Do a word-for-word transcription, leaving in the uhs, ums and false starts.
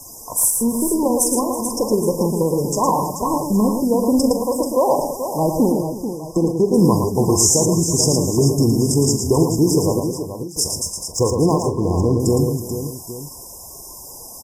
Including those who aren't actively looking for a new job, but might be open to the perfect role, like me. In a given month, over seventy percent of LinkedIn users don't use a website. So if you're not looking on LinkedIn,